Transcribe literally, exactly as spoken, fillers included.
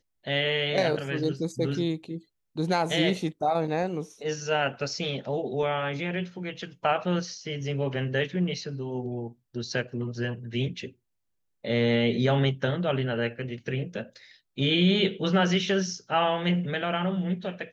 é, É, os através foguetes, eu dos, sei dos, que, que dos nazistas é, e tal, né? Nos... exato, assim, o, o- a engenharia de foguete estava se desenvolvendo desde o início do, do século vinte, é, e aumentando ali na década de trinta. E os nazistas aumen- melhoraram muito a